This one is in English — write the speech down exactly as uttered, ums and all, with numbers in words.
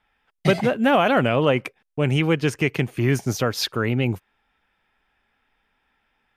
But no, I don't know. Like when he would just get confused and start screaming.